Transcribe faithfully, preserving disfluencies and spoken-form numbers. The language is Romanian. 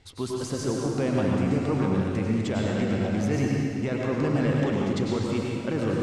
spus să se ocupe mai întâi de problemele tehnice ale liberalizării, iar problemele politice vor fi rezolvate.